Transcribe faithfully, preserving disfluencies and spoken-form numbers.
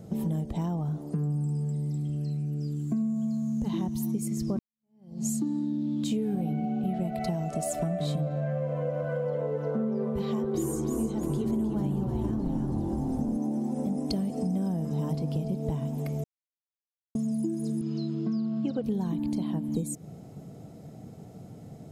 of no power. Perhaps this is what occurs during erectile dysfunction. Perhaps you have given away your power and don't know how to get it back. You would like to have this